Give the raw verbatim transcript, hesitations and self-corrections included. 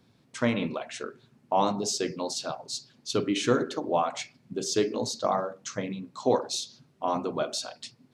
training lecture on the signal cells. So be sure to watch the Signal Star training course on the website.